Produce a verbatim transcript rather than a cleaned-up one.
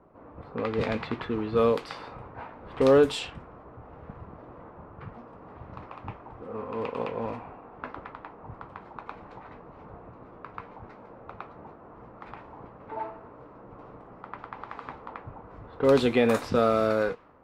So log in Antutu result storage. Oh, oh, oh, oh. Storage again, it's uh